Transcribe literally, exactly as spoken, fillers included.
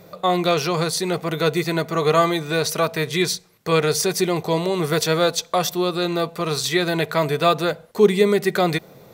angazhohet si në përgatitjen e programit dhe strategjisë për secilën komunë veç e veç, ashtu edhe në përzgjedhjen e kandidatëve, kur jemi të kandidatë